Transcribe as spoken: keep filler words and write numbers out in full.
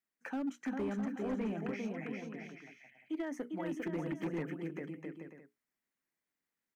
comes to them before they understand. He doesn't wait for them to give everything.